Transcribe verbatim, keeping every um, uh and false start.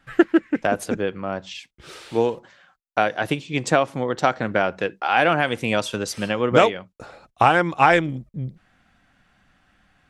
That's a bit much. Well, uh, I think you can tell from what we're talking about that I don't have anything else for this minute. What about nope. you? I'm I'm